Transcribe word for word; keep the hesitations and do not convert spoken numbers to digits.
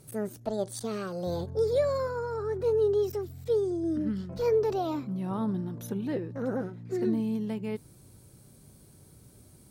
så spred kärlek. Ja, den är ju så fin. Mm. Kan du det? Ja, men absolut. Ska ni lägga